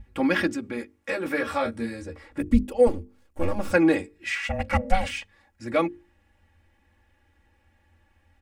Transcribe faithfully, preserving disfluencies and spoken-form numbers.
תומך את זה באלף ואחד זה, ופתאום כל המחנה שמקדש, זה גם